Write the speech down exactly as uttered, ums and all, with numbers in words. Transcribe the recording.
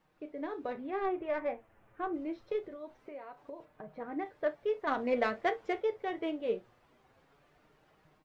कितना बढ़िया आइडिया है। हम निश्चित रूप से आपको अचानक सबके सामने लाकर चकित कर देंगे।